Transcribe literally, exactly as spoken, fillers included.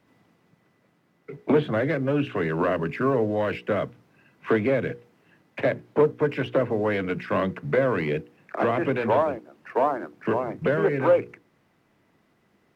Listen, I got news for you, Robert. You're all washed up. Forget it. Put put your stuff away in the trunk, bury it, drop it in the... I'm trying, I'm trying, I'm trying. Bury it. Break.